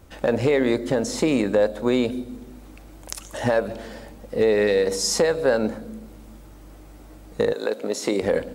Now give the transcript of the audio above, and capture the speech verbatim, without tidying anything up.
And here you can see that we have uh, seven, uh, let me see here,